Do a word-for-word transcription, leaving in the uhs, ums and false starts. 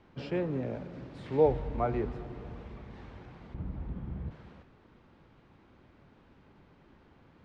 Отношение слов молитв.